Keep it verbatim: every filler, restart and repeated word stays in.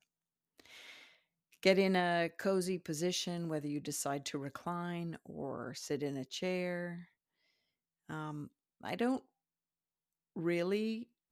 Get in a cozy position, whether you decide to recline or sit in a chair. Um, I don't really